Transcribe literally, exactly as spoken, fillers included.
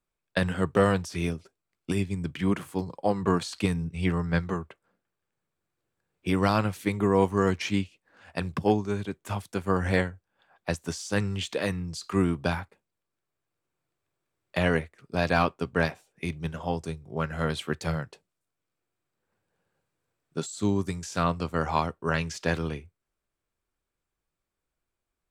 and her burns healed, leaving the beautiful umber skin he remembered. He ran a finger over her cheek and pulled at a tuft of her hair as the singed ends grew back. Eric let out the breath he'd been holding when hers returned. The soothing sound of her heart rang steadily.